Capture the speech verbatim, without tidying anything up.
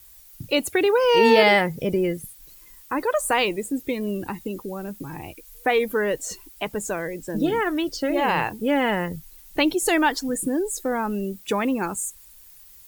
It's pretty weird. Yeah, it is. I gotta say, this has been, I think, one of my favourite episodes. And yeah, me too. Yeah. Yeah. Thank you so much, listeners, for um joining us.